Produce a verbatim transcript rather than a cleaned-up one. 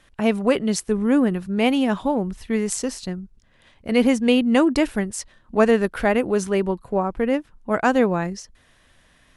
I have witnessed the ruin of many a home through this system, and it has made no difference whether the credit was labeled cooperative or otherwise.